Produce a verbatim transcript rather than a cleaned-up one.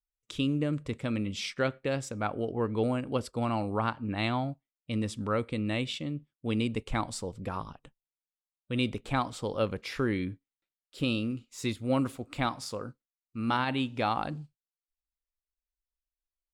kingdom to come and instruct us about what we're going, what's going on right now in this broken nation, we need the counsel of God. We need the counsel of a true king. He's wonderful counselor, mighty God.